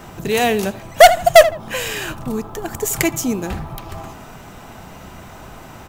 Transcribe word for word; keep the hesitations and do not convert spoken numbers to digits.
Реально. Ой, ах ты скотина.